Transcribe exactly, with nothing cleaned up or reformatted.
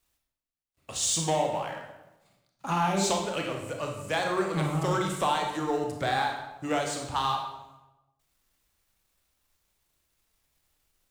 a small buyer. I something like a, a veteran, like uh-huh. a thirty-five-year-old bat who has some pop.